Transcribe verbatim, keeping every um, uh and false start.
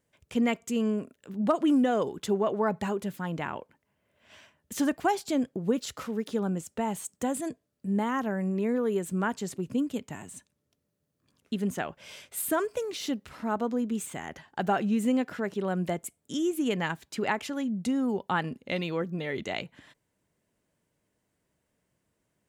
connecting what we know to what we're about to find out. So the question, which curriculum is best, doesn't matter nearly as much as we think it does. Even so, something should probably be said about using a curriculum that's easy enough to actually do on any ordinary day.